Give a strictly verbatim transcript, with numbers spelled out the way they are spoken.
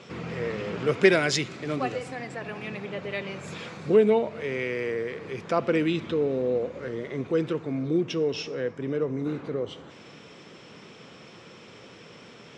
eh, lo esperan allí, en Honduras. ¿Cuáles son esas reuniones bilaterales? Bueno, eh, está previsto eh, encuentros con muchos eh, primeros ministros